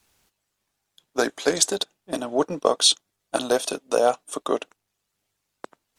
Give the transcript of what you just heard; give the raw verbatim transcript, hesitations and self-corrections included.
They placed it in a wooden box and left it there for good.